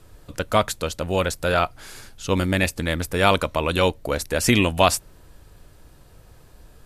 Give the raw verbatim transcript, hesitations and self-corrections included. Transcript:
kaksitoista vuodesta ja Suomen menestyneimmästä jalkapallojoukkueesta ja silloin vasta